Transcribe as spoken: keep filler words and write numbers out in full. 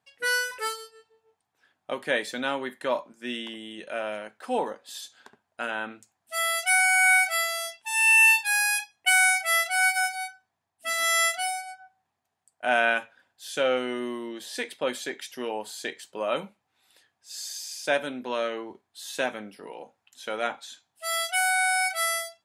Okay, so now we've got the uh, chorus. Um, uh, so six blow, six draw, six blow, seven blow, seven draw. So that's